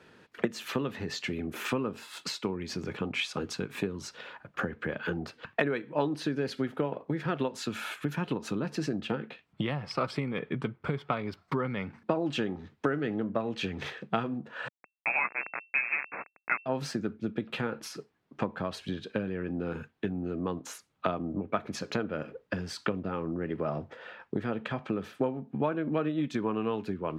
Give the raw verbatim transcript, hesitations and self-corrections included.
it's full of history and full of stories of the countryside, so it feels appropriate. And anyway, on to this. We've got we've had lots of we've had lots of letters in, Jack. Yes, I've seen it. The post bag is brimming, bulging, brimming, and bulging. Um, obviously, the the Big Cats podcast we did earlier in the in the month, um, well, back in September, has gone down really well. We've had a couple of well, why don't why don't you do one and I'll do one?